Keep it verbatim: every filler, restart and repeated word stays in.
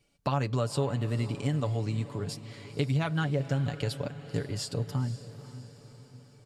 body, blood, soul, and divinity in the Holy Eucharist. If you have not yet done that, guess what? There is still time.